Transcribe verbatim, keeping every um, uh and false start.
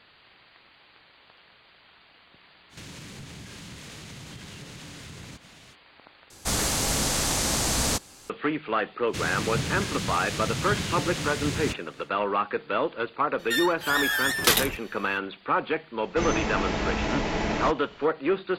The pre-flight program was amplified by the first public presentation of the Bell rocket belt as part of the U S Army Transportation Command's Project Mobility demonstration held at Fort Eustis,